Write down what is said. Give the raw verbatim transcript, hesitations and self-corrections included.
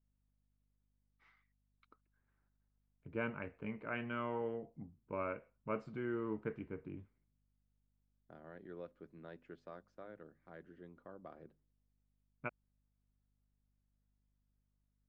Again, I think I know, but let's do fifty fifty. All right, you're left with nitrous oxide or hydrogen carbide.